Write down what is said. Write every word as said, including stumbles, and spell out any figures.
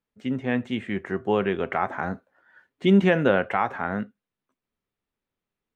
今天继续直播这个杂谈。今天的杂谈